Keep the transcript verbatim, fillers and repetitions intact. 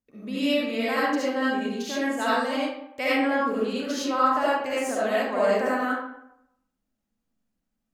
B A B एडान जेन्ना निरीक्षण जाल्लें तेन्ना भुरगीं कशीं वागतात तें सगळें पळयतना